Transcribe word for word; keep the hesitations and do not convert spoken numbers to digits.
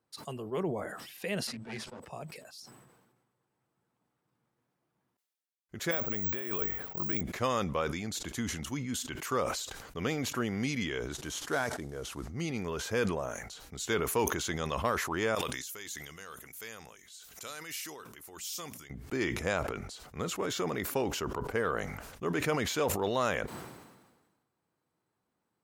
on the RotoWire Fantasy Baseball Podcast. It's happening daily. We're being conned by the institutions we used to trust. The mainstream media is distracting us with meaningless headlines instead of focusing on the harsh realities facing American families. Time is short before something big happens, and that's why so many folks are preparing. They're becoming self-reliant.